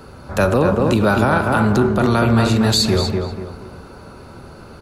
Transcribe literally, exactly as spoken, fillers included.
Tador divagar endut per la imaginació.